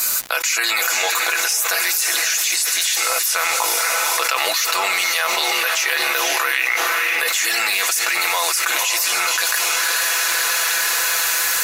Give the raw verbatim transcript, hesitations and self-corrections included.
Отшельник мог предоставить лишь частичную оценку, потому что у меня был начальный уровень. Начальный я воспринимал исключительно как